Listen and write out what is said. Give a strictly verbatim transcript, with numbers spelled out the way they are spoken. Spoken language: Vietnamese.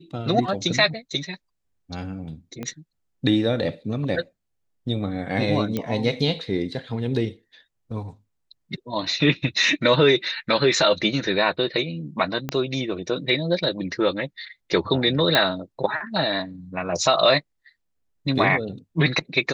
ờ, Đúng đi rồi, cầu chính xác kính. đấy, chính xác, À, chính xác. đi đó đẹp lắm, đẹp, nhưng mà Đúng rồi, ai ai nó nhát nhát thì chắc không dám đi. Ồ. đúng rồi. nó hơi nó hơi sợ một tí, nhưng thực ra tôi thấy bản thân tôi đi rồi tôi cũng thấy nó rất là bình thường ấy, kiểu không đến nỗi là quá là là là sợ ấy. Nhưng Kiểu mà ờ, bên cạnh cái